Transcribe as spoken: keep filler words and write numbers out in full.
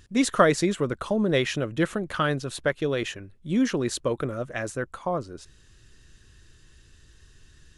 These crises were the culmination of different kinds of speculation, usually spoken of as their causes.